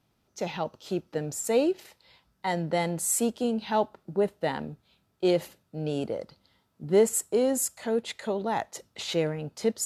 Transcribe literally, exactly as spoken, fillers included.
to help keep them safe, and then seeking help with them if needed. This is Coach Colette sharing tips